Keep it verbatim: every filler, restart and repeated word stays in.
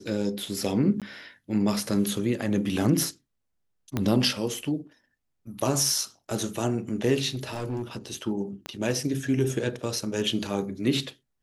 äh, zusammen und machst dann so wie eine Bilanz und dann schaust du, was, also wann, an welchen Tagen hattest du die meisten Gefühle für etwas, an welchen Tagen nicht.